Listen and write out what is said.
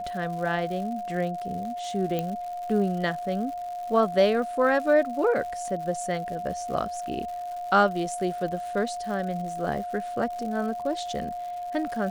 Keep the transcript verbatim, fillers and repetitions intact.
time riding, drinking, shooting, doing nothing, while they are forever at work, said Vasenka Veslovsky, obviously for the first time in his life reflecting on the question, and